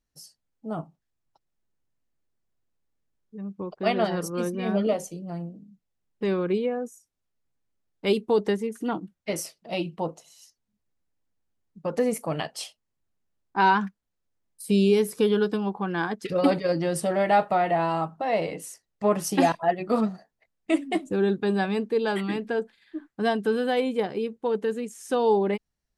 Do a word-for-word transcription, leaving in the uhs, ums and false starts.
No. Enfoques, Bueno, es que desarrolla escribímoslo así, no hay... teorías e hipótesis, no. Eso, e hipótesis. Hipótesis con H. Ah, sí, es que yo lo tengo con H. Yo, yo, yo solo era para, pues, por si algo. Sobre el pensamiento y las metas. O sea, entonces ahí ya hipótesis sobre